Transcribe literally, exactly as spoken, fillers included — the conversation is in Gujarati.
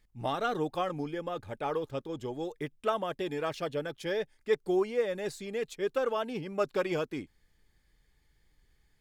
મારા રોકાણ મૂલ્યમાં ઘટાડો થતો જોવો એટલા માટે નિરાશાજનક છે કે કોઈએ એન એસ ઈ ને છેતરવાની હિંમત કરી હતી.